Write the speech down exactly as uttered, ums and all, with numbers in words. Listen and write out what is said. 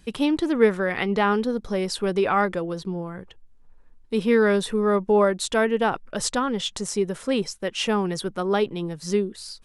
They came to the river and down to the place where the Argo was moored. The heroes who were aboard started up, astonished to see the fleece that shone as with the lightning of Zeus.